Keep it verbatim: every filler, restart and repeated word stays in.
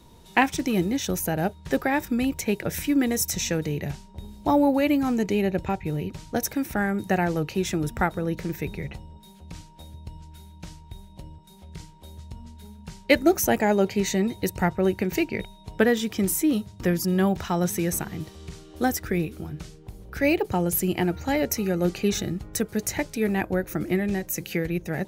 After the initial setup, the graph may take a few minutes to show data. While we're waiting on the data to populate, let's confirm that our location was properly configured. It looks like our location is properly configured, but as you can see, there's no policy assigned. Let's create one. Create a policy and apply it to your location to protect your network from internet security threats